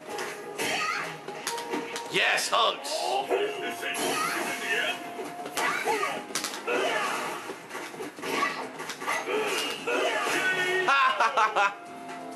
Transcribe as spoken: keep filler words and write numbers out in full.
Yes, hugs. Ha ha ha ha.